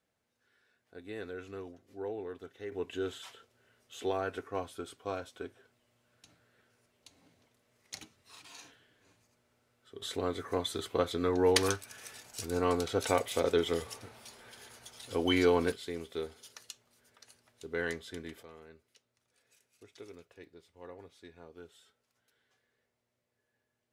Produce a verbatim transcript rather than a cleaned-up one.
Again, there's no roller. The cable just slides across this plastic. So it slides across this plastic, no roller. And then on this top side there's a a wheel, and it seems to, the bearings seem to be fine. We're still going to take this apart. I want to see how this